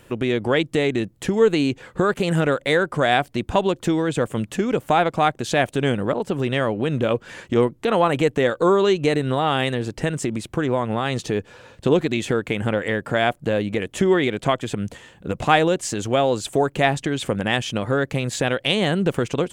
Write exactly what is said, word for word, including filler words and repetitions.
It'll be a great day to tour the Hurricane Hunter aircraft. The public tours are from two to five o'clock this afternoon, a relatively narrow window. You're going to want to get there early, get in line. There's a tendency to be pretty long lines to, to look at these Hurricane Hunter aircraft. Uh, you get a tour, you get to talk to some of the pilots as well as forecasters from the National Hurricane Center and the First Alert